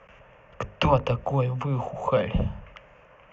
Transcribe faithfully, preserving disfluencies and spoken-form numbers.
кто такой выхухоль